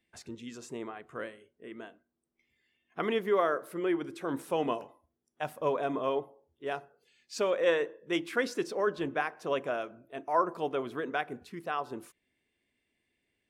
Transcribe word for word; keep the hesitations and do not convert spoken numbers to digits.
In Jesus' name I pray, amen. How many of you are familiar with the term FOMO? F O M O, yeah? So it, they traced its origin back to like a an article that was written back in two thousand four.